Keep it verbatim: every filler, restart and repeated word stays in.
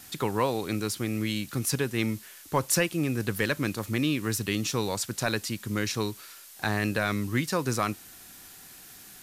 critical role in this when we consider them partaking in the development of many residential, hospitality, commercial, and um, retail design